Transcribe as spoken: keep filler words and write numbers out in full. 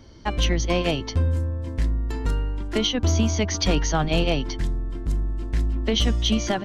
Captures a eight. Bishop c six takes on a eight. Bishop g seven.